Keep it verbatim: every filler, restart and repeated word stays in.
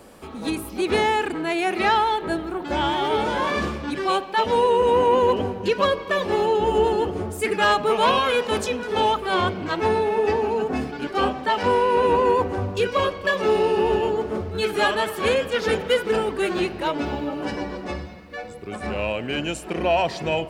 Если верная рядом рука, и потому, и потому всегда бывает очень плохо одному. И потому, и потому нельзя на свете жить без друга никому. С друзьями не страшно,